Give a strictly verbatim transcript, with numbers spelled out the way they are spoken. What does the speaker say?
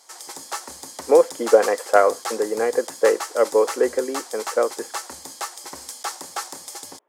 Most Cuban exiles in the United States are both legally and self-disclosed.